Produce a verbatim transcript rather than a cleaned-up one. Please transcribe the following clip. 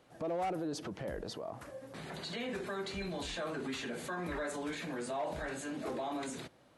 but a lot of it is prepared as well. Today, the Pro Team will show that we should affirm the resolution resolve President Obama's